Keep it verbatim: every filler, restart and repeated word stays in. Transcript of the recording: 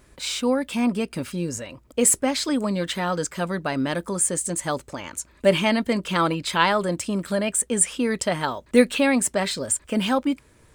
sure can get confusing, especially when your child is covered by medical assistance health plans. But Hennepin County Child and Teen Clinics is here to help. Their caring specialists can help you